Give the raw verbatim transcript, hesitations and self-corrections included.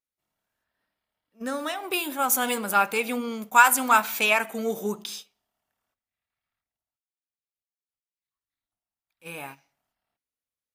Não é um bem relacionamento, mas ela teve um quase um affair com o Hulk. É.